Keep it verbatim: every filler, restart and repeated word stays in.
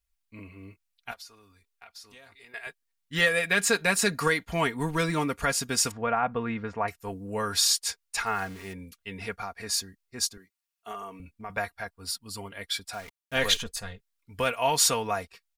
Mm-hmm. Absolutely. Absolutely. Yeah. And I, yeah, that's a, that's a great point. We're really on the precipice of what I believe is like the worst time in, in hip hop history, history. Um, my backpack was, was on extra tight, extra but, tight, but also like